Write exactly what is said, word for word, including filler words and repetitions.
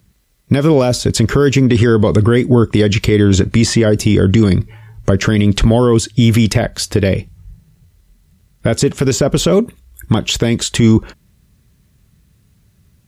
Nevertheless, it's encouraging to hear about the great work the educators at B C I T are doing by training tomorrow's E V techs today. That's it for this episode. Much thanks to